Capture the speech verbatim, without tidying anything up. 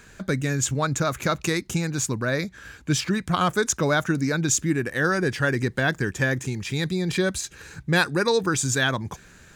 Against One Tough Cupcake, Candice LeRae. The Street Profits go after the Undisputed Era to try to get back their tag team championships. Matt Riddle versus Adam Cole.